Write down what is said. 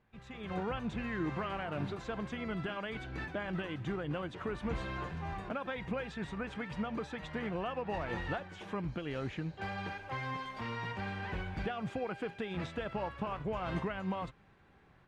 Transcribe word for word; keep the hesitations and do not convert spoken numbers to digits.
eighteen will run to you. Bryan Adams at seventeen and down eight. Band-Aid, Do They Know It's Christmas? And up eight places to this week's number sixteen, Loverboy. That's from Billy Ocean. Down four to fifteen, Step Off Part one, Grandmaster.